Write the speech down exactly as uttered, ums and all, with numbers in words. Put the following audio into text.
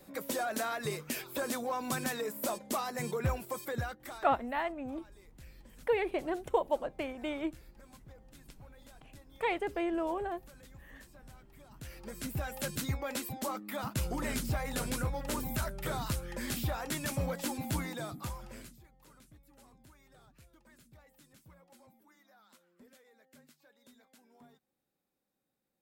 ก่อนหน้านี้ก็ยังเห็นน้ำท่วมปกติดีใครจะไปรู้ล่ะ